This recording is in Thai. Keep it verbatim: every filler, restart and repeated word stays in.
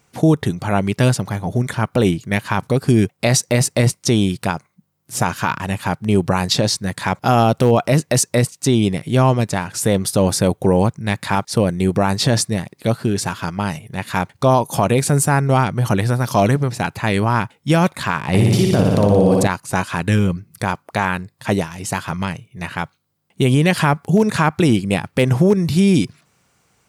พูดถึงพารามิเตอร์สำคัญของหุ้นค้าปลีกนะครับก็คือ เอส เอส เอส จี กับสาขานะครับ New Branches นะครับเอ่อตัว เอส เอส เอส จี เนี่ยย่อมาจาก Same Store Sales Growth นะครับส่วน New Branches เนี่ยก็คือสาขาใหม่นะครับก็ขอเรียกสั้นๆว่าไม่ขอเรียกสั้นๆขอเรียกเป็นภาษาไทยว่ายอดขายที่เติบโตจากสาขาเดิมกับการขยายสาขาใหม่นะครับอย่างนี้นะครับหุ้นค้าปลีกเนี่ยเป็นหุ้นที่